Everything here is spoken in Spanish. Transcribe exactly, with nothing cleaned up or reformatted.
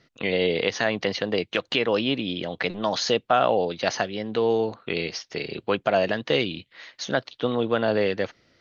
eh, esa intención de yo quiero ir y aunque no sepa o ya sabiendo, este, voy para adelante y es una actitud muy buena de, de